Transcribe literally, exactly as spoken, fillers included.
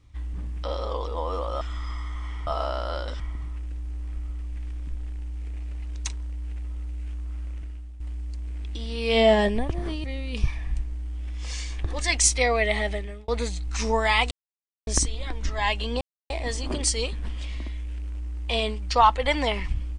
Uh, uh, yeah, none of these. Maybe. We'll take Stairway to Heaven and we'll just drag it. See, I'm dragging it, as you can see, and drop it in there.